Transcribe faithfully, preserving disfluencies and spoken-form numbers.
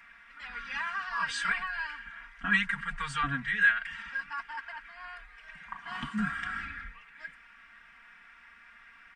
There, yeah. Oh, sweet. Yeah. Oh, you can put those on and do that.